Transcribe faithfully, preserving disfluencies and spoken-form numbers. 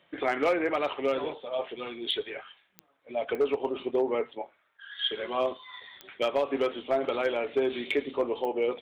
מצרים לא על ידי מלאך ולא על ידי שרף ולא על ידי שליח, אלא הקדוש ברוך הוא בכבודו ובעצמו, שנאמר, ועברתי בארץ מצרים בלילה הזה והכיתי כל בכור בארץ